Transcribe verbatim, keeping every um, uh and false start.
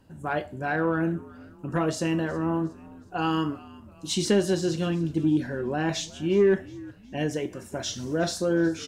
Viren. I'm probably saying that wrong. Um, she says this is going to be her last year as a professional wrestler.